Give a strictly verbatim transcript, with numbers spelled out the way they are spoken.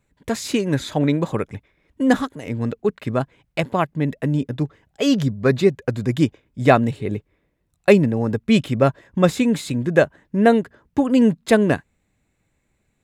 ꯇꯁꯦꯡꯅ ꯁꯥꯎꯅꯤꯡꯕ ꯍꯧꯔꯛꯂꯦ꯫ ꯅꯍꯥꯛꯅ ꯑꯩꯉꯣꯟꯗ ꯎꯠꯈꯤꯕ ꯑꯦꯄꯥꯔꯠꯃꯦꯟꯠ ꯑꯅꯤ ꯑꯗꯨ ꯑꯩꯒꯤ ꯕꯖꯦꯠ ꯑꯗꯨꯗꯒꯤ ꯌꯥꯝꯅ ꯍꯦꯜꯂꯤ꯫ ꯑꯩꯅ ꯅꯉꯣꯟꯗ ꯄꯤꯈꯤꯕ ꯃꯁꯤꯡꯁꯤꯡꯗꯨꯗ ꯅꯪ ꯄꯨꯛꯅꯤꯡ ꯆꯪꯅ